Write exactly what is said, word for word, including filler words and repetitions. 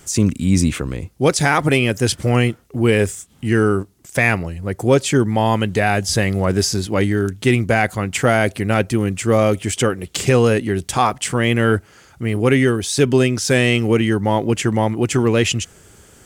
It seemed easy for me. What's happening at this point with your family? Like, what's your mom and dad saying why this is, why you're getting back on track, you're not doing drugs, you're starting to kill it, you're the top trainer? I mean, what are your siblings saying? What are your mom, what's your mom, what's your relationship?